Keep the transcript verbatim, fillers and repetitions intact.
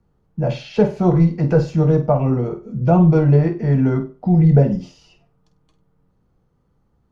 La chefferie est assurée par le Dembelé et le Koulibaly.